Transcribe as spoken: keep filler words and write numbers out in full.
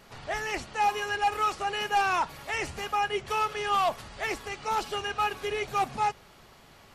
El estadio de la Rosaleda, este manicomio, este coso de Martirico.